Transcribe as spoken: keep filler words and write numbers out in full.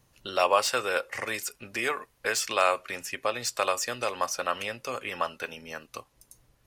La base de Red Deer es la principal instalación de almacenamiento y mantenimiento.